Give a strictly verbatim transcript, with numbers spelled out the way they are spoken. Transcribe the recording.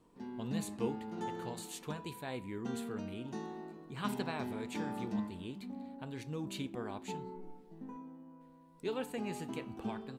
On this boat, it costs twenty-five euros for a meal. You have to buy a voucher if you want to eat, and there's no cheaper option. The other thing is that getting parked in